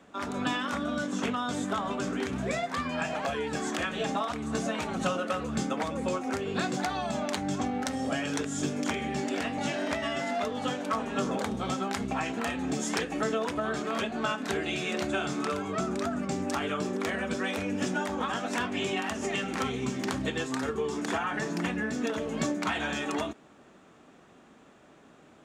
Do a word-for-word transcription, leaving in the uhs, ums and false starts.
Now she must all agree. And the boys at Scania thought the same, so they built the one four three. Let's go! Well, listen to the engine as it goes out on the road. I'm heading straight for Dover with my thirty-eight ton load. I don't care if it rains or snow, I'm as happy as can be. In this turbocharged engine, I line one.